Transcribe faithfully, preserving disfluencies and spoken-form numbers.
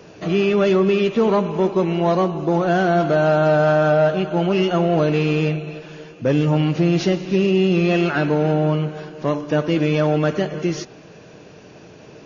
يحيي ويميت ربكم ورب آبائكم الأولين بل هم في شك يلعبون فارتقب يوم تأتي